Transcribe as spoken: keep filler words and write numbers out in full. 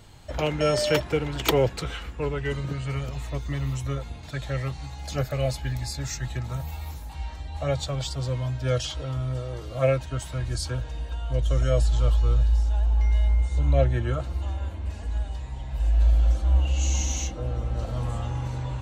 Ambiyans renklerimizi çoğalttık. Burada görüldüğü üzere offroad menümüzde teker referans bilgisi şu şekilde. Araç çalıştığı zaman diğer e, hararet göstergesi, motor yağ sıcaklığı, bunlar geliyor.